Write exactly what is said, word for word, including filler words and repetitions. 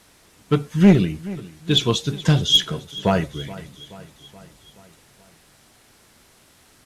But really, this was the telescope vibrating.